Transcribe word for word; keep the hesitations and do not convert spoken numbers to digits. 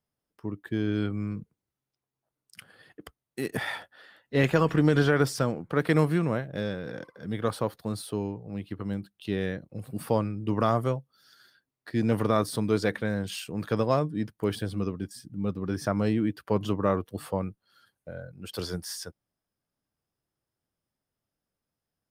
porque, hum, é, é aquela primeira geração. Para quem não viu, não é? A Microsoft lançou um equipamento que é um telefone dobrável, que na verdade são dois ecrãs, um de cada lado, e depois tens uma dobradiça, uma dobradiça a meio e tu podes dobrar o telefone uh, nos trezentos e sessenta.